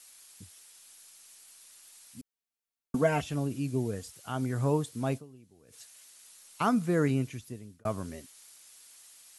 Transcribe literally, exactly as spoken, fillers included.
Rationally Egoist. I'm your host, Michael Leibowitz. I'm very interested in government.